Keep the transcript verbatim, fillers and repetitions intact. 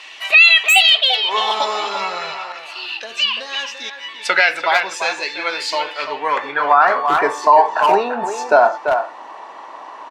Oh, that's nasty. So guys, the Bible says that you are the salt of the world. You know why? Because salt cleans stuff.